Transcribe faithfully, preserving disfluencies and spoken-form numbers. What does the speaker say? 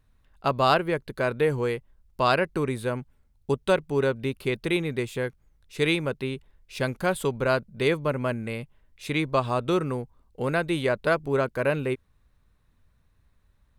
ਆਭਾਰ ਵਿਅਕਤ ਕਰਦੇ ਹੋਏ ਭਾਰਤ ਟੂਰਿਜ਼ਮ, ਉੱਤਰ ਪੂਰਬ ਦੀ ਖੇਤਰੀ ਨਿਦੇਸ਼ਕ ਸ਼੍ਰੀਮਤੀ ਸ਼ੰਖਾ ਸੁਭ੍ਰਾ ਦੇਵਬਰਮਨ ਨੇ ਸ਼੍ਰੀ ਬਹਾਦੁਰ ਨੂੰ ਉਨ੍ਹਾਂ ਦੀ ਯਾਤਰਾ ਪੂਰਾ ਕਰਨ ਲਈ